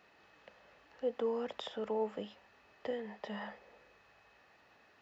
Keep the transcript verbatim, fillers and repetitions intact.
эдуард суровый тнт